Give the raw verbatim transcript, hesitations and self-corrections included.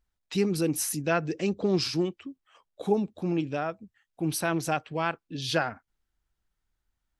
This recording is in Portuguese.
temos a necessidade de, em conjunto, como comunidade, começarmos a atuar já.